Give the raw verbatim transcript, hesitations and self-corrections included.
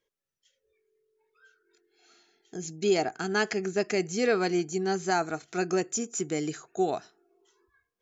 сбер она как закодировали динозавров проглотить тебя легко